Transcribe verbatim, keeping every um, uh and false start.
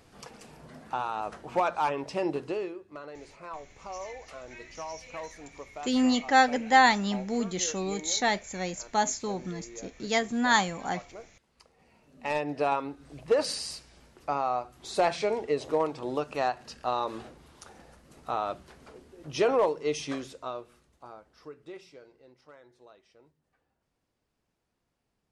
Uh, what I intend to do, my name is Hal Poe, I'm the Charles Colson Professor. Ты никогда не будешь улучшать свои способности. Я знаю. And um, this uh, session is going to look at um, uh, general issues of uh, tradition in translation.